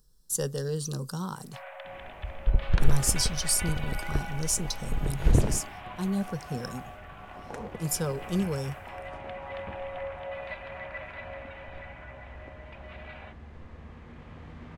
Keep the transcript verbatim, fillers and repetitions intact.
said there is no God. And I said, you just need to be quiet and listen to him. And he says, I never hear him. And so anyway,